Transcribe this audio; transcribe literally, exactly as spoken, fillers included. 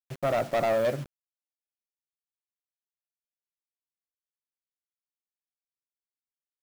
para, para ver.